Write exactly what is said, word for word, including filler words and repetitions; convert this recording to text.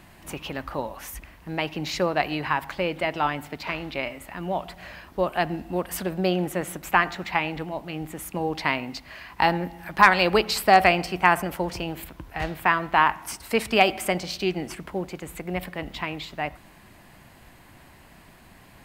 particular course, and making sure that you have clear deadlines for changes and what what um, what sort of means a substantial change and what means a small change. Um, apparently, a Which survey in two thousand fourteen f um, found that fifty-eight percent of students reported a significant change to their